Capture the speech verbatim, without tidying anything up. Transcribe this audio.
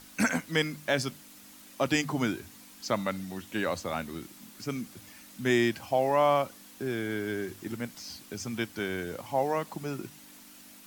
Men altså, og det er en komedie, som man måske også har regnet ud. Sådan med et horror øh, element, sådan lidt øh, horror-komedie.